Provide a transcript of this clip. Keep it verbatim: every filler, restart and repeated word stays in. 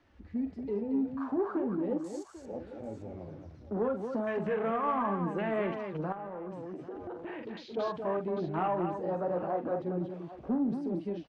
Goed in Kuchenis. Wat sei ze ran, zegt Klaus. Ich stopp vor dem Haus, er war das halt natürlich Hus und hier